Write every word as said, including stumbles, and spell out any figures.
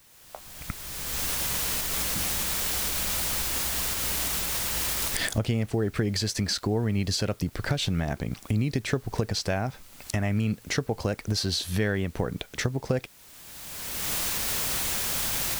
Okay, and for a pre-existing score, we need to set up the percussion mapping. You need to triple click a staff, and I mean triple click. This is very important. Triple click